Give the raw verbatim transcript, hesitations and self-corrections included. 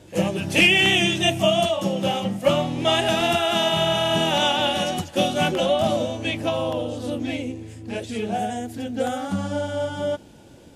And the tears they fall down from my eyes, 'cause I know because of me that you'll have to die.